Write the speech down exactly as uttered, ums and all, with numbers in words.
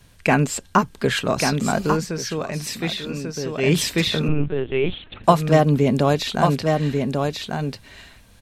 ganz abgeschlossen. Ganz also es ist so ein Zwischenbericht. So ein Zwischenbericht. Oft werden wir in Deutschland, oft werden wir in Deutschland